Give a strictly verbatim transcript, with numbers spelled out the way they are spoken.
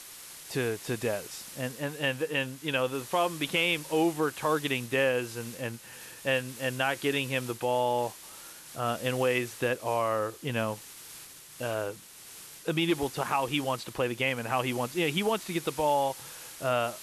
to to Dez, and and and and you know the problem became over targeting Dez and and and and not getting him the ball uh, in ways that are you know uh, amenable to how he wants to play the game and how he wants. You know, he wants to get the ball uh,